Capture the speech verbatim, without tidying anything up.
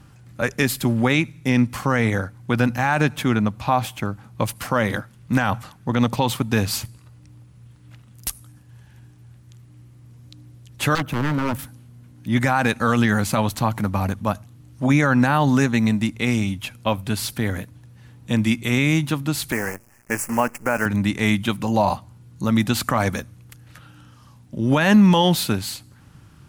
uh, is to wait in prayer with an attitude and a posture of prayer. Now, we're going to close with this. Church, I don't know if you got it earlier as I was talking about it, but we are now living in the age of the Spirit. And the age of the Spirit is much better than the age of the law. Let me describe it. When Moses